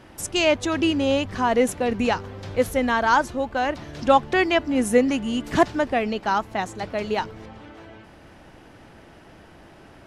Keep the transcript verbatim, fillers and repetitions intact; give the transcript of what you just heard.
इसके H O D ने खारिज कर दिया। इससे नाराज होकर डॉक्टर ने अपनी जिंदगी खत्म करने का फैसला कर लिया।